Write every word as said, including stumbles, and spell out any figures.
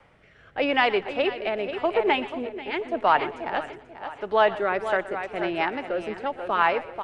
A United Cape and a COVID nineteen antibody test. The blood drive starts at ten A M It goes until five.